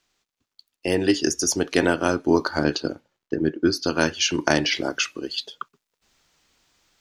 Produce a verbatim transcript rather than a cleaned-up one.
Ähnlich ist es mit General Burkhalter, der mit österreichischem Einschlag spricht.